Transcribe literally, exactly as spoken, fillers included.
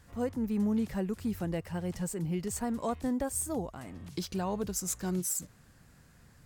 Therapeuten wie Monika Lucki von der Caritas in Hildesheim ordnen das so ein. Ich glaube, dass es ganz